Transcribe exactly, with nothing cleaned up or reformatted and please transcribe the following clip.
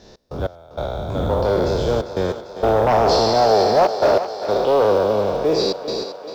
la potabilización de más de cien aves de todo el físico.